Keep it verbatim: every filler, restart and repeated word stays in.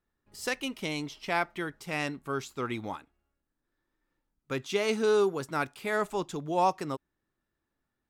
Second Kings chapter ten, verse thirty-one. But Jehu was not careful to walk in the